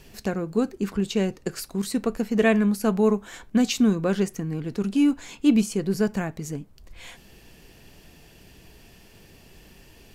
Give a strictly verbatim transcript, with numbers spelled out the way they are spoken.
второй год и включает экскурсию по кафедральному собору, ночную божественную литургию и беседу за трапезой.